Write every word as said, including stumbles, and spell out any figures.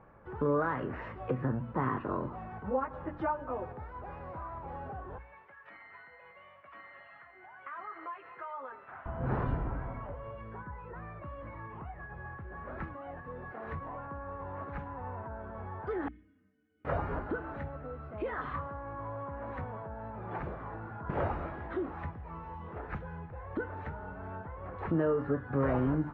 Life is a battle. Watch the jungle. Our might golem. Those with brains